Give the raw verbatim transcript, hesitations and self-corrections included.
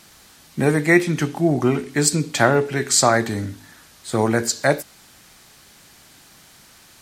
Navigating to Google isn't terribly exciting, so let's add